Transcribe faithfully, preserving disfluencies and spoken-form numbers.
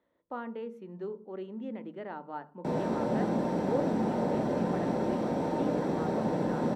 பாண்டே சிந்து ஒரு இந்திய நடிகர் ஆவார். முக்கியமாக ஓர் திரைப்படங்களில் தீவிரமாக உள்ளார்.